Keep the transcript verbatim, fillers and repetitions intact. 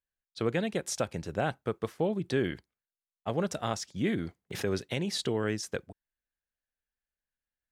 So we're going to get stuck into that. But before we do, I wanted to ask you if there was any stories that